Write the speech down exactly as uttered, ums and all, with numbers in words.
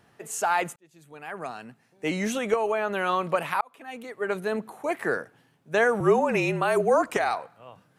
side stitches when I run. They usually go away on their own, but how can I get rid of them quicker? They're ruining my workout.